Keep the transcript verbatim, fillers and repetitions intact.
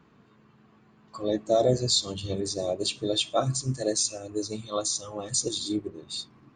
Coletar as ações realizadas pelas partes interessadas em relação a essas dívidas.